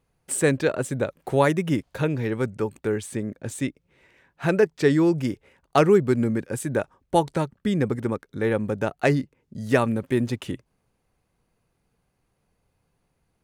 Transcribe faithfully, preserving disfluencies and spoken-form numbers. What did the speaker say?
Centre ꯑꯁꯤꯗ ꯈ꯭ꯋꯥꯏꯗꯒꯤ ꯈꯪ-ꯍꯩꯔꯕ ꯗꯣꯛꯇꯔꯁꯤꯡ ꯑꯁꯤ ꯍꯟꯗꯛ ꯆꯌꯣꯜꯒꯤ ꯑꯔꯣꯏꯕ ꯅꯨꯃꯤꯠ ꯑꯁꯤꯗ ꯄꯥꯎꯇꯥꯛ ꯄꯤꯅꯕꯒꯤꯗꯃꯛ ꯂꯩꯔꯝꯕꯗ ꯑꯩ ꯌꯥꯝꯅ ꯄꯦꯟꯖꯈꯤ꯫